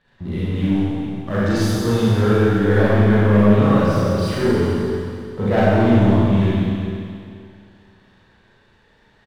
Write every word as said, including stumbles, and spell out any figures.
You are disciplining her, you're helping her grow, and all that stuff is true. But God, what do you want me to do?